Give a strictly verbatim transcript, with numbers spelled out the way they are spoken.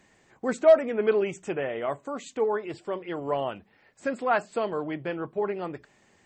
We're starting in the Middle East today. Our first story is from Iran. Since last summer, we've been reporting on the